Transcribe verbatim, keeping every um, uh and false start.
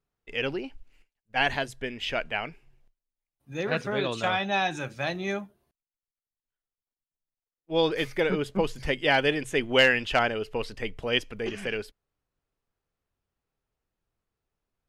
Italy. That has been shut down. They refer to China no. as a venue. Well, it's gonna. It was supposed to take. Yeah, they didn't say where in China it was supposed to take place, but they just said it was.